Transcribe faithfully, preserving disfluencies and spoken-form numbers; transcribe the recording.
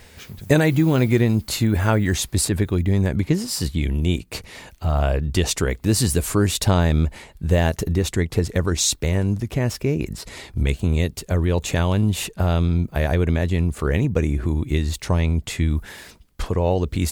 And I do want to get into how you're specifically doing that, because this is a unique uh, district. This is the first time that a district has ever spanned the Cascades, making it a real challenge, um, I, I would imagine, for anybody who is trying to put all the pieces